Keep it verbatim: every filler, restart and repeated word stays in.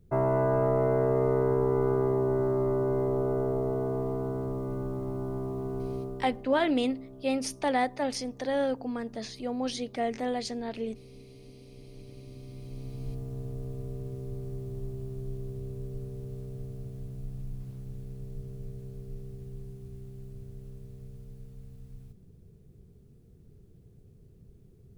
Actualment hi ha instal·lat el Centre de Documentació Musical de la Generalitat.